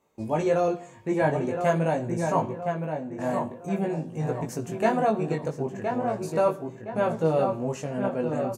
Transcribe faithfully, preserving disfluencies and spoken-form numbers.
worry at all regarding the camera in this ROM. Camera in this and even in the Pixel three camera, we get the portrait camera stuff. We have the motion and